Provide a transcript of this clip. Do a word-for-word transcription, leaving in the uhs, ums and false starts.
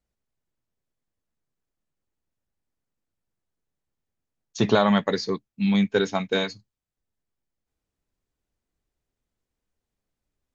Sí, claro, me pareció muy interesante eso.